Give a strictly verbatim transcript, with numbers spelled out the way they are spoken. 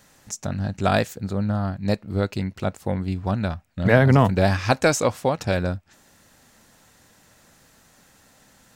ist dann halt live in so einer Networking-Plattform wie Wonder. Ne? Ja, genau. Also von daher hat das auch Vorteile.